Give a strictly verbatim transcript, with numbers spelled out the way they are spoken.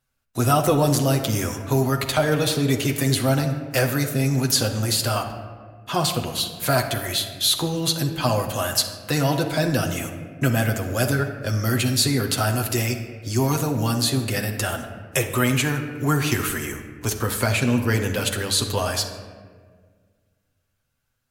Without the ones like you, who work tirelessly to keep things running, everything would suddenly stop. Hospitals, factories, schools, and power plants, they all depend on you. No matter the weather, emergency, or time of day, you're the ones who get it done. At Grainger, we're here for you with professional-grade industrial supplies.